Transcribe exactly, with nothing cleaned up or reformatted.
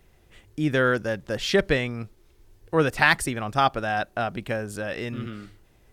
either the, the shipping or the tax even on top of that, uh, because uh, in mm-hmm.